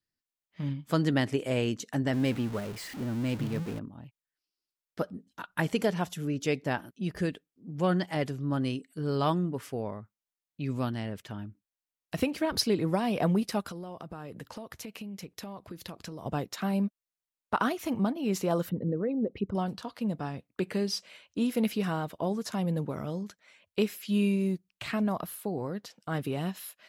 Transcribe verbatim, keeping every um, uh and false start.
mm. fundamentally age, and then maybe weight, you know, maybe mm. your B M I. But I think I'd have to rejig that. You could run out of money long before you run out of time. I think you're absolutely right. And we talk a lot about the clock ticking, TikTok. We've talked a lot about time. But I think money is the elephant in the room that people aren't talking about. Because even if you have all the time in the world, if you cannot afford I V F,